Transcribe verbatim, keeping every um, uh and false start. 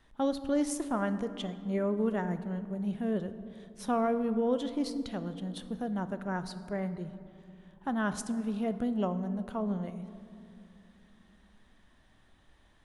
I was pleased to find that Jack knew a good argument when he heard it, so I rewarded his intelligence with another glass of brandy, and asked him if he had been long in the colony.